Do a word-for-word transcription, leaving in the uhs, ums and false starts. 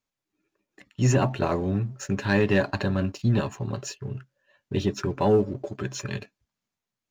Diese Ablagerungen sind Teil der Adamantina-Formation, welche zur Bauru-Gruppe zählt.